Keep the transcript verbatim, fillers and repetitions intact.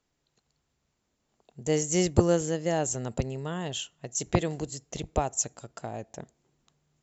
да здесь было завязано понимаешь а теперь он будет трепаться какая то